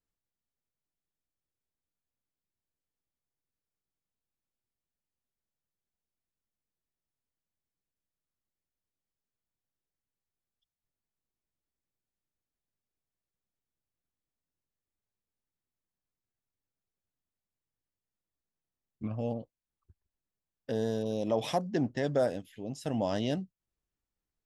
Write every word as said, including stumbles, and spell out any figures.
ما هو آه لو حد متابع انفلونسر معين